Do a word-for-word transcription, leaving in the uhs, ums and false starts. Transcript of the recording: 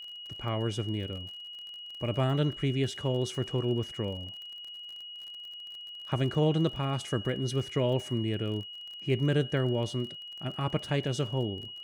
the powers of NATO, but abandoned previous calls for total withdrawal. Having called in the past for Britain's withdrawal from NATO, he admitted there wasn't an appetite as a whole